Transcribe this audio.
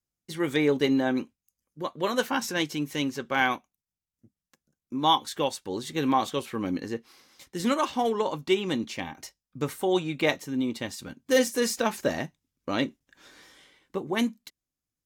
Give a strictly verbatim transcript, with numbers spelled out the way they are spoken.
is revealed in um, one of the fascinating things about Mark's Gospel. Let's just go to Mark's Gospel for a moment. Is it, there's not a whole lot of demon chat before you get to the New Testament. There's there's stuff there, right? But when